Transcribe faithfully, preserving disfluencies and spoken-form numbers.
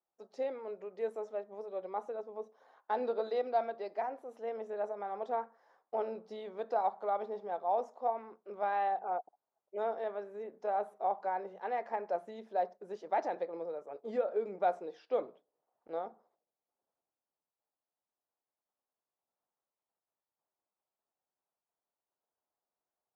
so Themen und du dir ist das vielleicht bewusst oder du machst dir das bewusst. Andere leben damit ihr ganzes Leben. Ich sehe das an meiner Mutter und die wird da auch, glaube ich, nicht mehr rauskommen, weil, äh, ne, ja, weil sie das auch gar nicht anerkannt, dass sie vielleicht sich weiterentwickeln muss oder dass an ihr irgendwas nicht stimmt. Ne?